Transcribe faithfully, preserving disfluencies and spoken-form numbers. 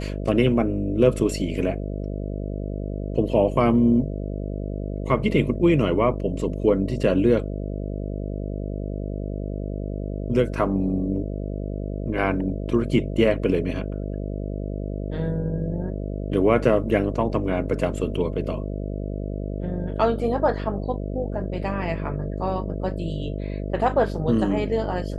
ตอนนี้มันเริ่มสูสีกันแล้วผมขอความความคิดเห็นคุณอุ้ยหน่อยว่าผมสมควรที่จะเลือกเลือกทำงานธุรกิจแยกไปเลยไหมฮะอืมหรือว่าจะยังต้องทำงานประจำส่วนตัวไปต่ออืมเอาจริงๆถ้าเปิดทำควบคู่กันไปได้อะค่ะมันก็มันก็ดีแต่ถ้าเปิดสมมติจะอืมให้เลือกอะไรสัก